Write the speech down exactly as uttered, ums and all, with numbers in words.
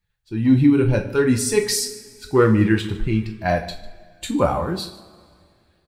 So you, he would have had thirty-six square meters to paint at two hours.